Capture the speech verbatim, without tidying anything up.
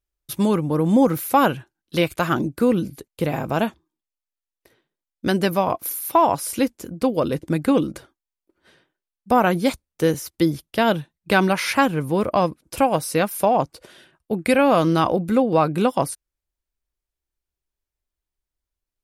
Hos mormor och morfar lekte han guldgrävare. Men det var fasligt dåligt med guld. Bara jättespikar, gamla skärvor av trasiga fat och gröna och blåa glas.